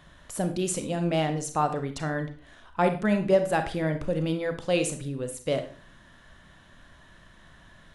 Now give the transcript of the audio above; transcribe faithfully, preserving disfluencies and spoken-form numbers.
Some decent young man, his father returned. I'd bring Bibbs up here and put him in your place if he was fit.